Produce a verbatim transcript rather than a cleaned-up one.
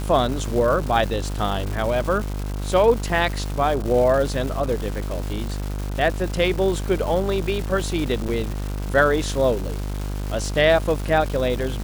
funds were, by this time, however, so taxed by wars and other difficulties that the tables could only be proceeded with very slowly. A staff of calculators